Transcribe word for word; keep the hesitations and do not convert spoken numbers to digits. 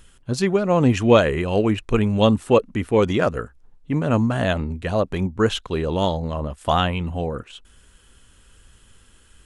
As he went on his way, always putting one foot before the other, he met a man galloping briskly along on a fine horse.